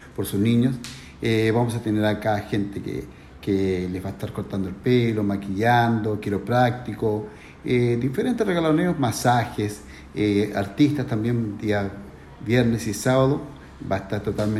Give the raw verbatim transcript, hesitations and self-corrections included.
por sus niños. Eh, vamos a tener acá gente que, que les va a estar cortando el pelo, maquillando, quiropráctico, eh, diferentes regaloneos, masajes, eh, artistas también día viernes y sábado. Va a estar totalmente